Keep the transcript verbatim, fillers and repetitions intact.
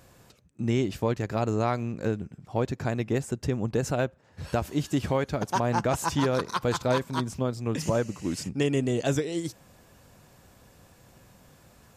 Nee, ich wollte ja gerade sagen, äh, heute keine Gäste, Tim, und deshalb darf ich dich heute als meinen Gast hier bei Streifendienst neunzehnhundertzwei begrüßen. Nee, nee, nee, also ich